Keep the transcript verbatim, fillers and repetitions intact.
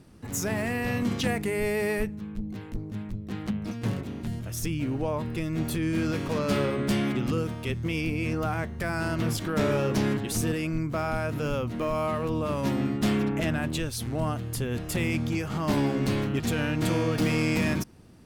And jacket, I see you walk into the club. You look at me like I'm a scrub. You're sitting by the bar alone, and I just want to take you home. You turn toward me and